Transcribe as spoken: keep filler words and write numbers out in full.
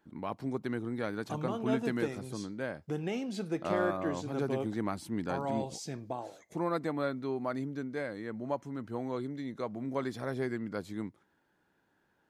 뭐 아픈 것 때문에 그런 게 아니라 잠깐 볼일 때문에 things, 갔었는데 the names of the characters 아, 환자들이 굉장히 많습니다. are all symbolic. 코로나 때문에도 많이 힘든데 예, 몸 아프면 병원 가기 힘드니까 몸 관리 잘 하셔야 됩니다. 지금